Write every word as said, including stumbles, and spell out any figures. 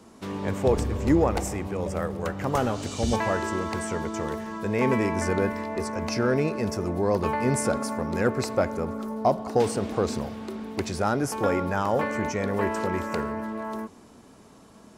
And folks, if you want to see Bill's artwork, come on out to Como Park Zoo and Conservatory. The name of the exhibit is A Journey into the World of Insects from Their Perspective, Up Close and Personal, which is on display now through January twenty-third.